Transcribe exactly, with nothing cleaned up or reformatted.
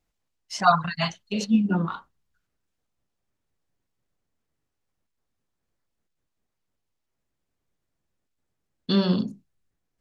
小孩心性的嘛。嗯。